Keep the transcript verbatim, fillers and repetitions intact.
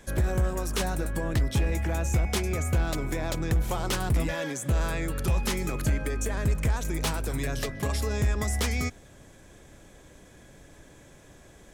С первого взгляда понял, чьей красоты я стану верным фанатом. Я не знаю, кто ты, но к тебе тянет каждый атом. Я жег прошлые мосты.